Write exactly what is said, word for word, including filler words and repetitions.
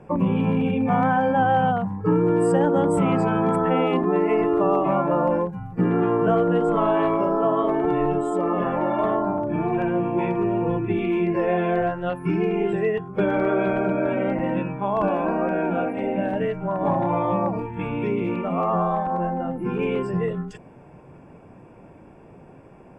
For me, my love, seven seasons pain may follow. Love is like a lonely sorrow, and we will be there, and I feel it burning hard, and I feel that it won't be long, and I feel it